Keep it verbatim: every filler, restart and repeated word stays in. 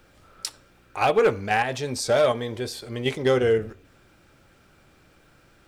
I would imagine so. I mean, just I mean, you can go to